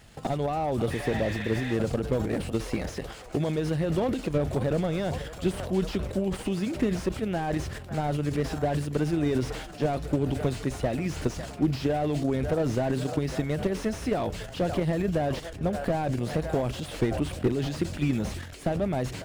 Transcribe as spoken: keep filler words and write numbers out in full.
Anual da Sociedade Brasileira para o Progresso da Ciência. Uma mesa redonda que vai ocorrer amanhã discute cursos interdisciplinares nas universidades brasileiras. De acordo com especialistas, o diálogo entre as áreas do conhecimento é essencial, já que a realidade não cabe nos recortes feitos pelas disciplinas. Saiba mais